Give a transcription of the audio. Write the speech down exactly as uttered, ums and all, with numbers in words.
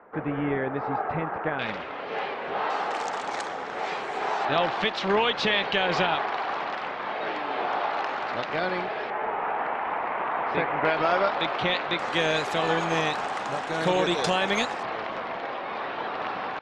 for the year, and this is tenth game. The old Fitzroy chant goes up. Not going. Second grab over. Big cat, big uh, fella in there. Cordy claiming it.